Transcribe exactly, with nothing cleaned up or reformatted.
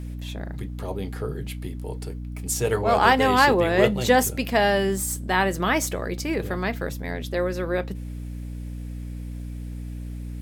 Sure. We'd probably encourage people to consider well, whether I know they should I would, be willing just to... because that is my story, too, yeah. from my first marriage. There was a rep-